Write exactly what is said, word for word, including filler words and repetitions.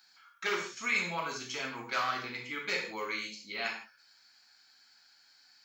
Go three in one as a general guide, and if you're a bit worried, yeah,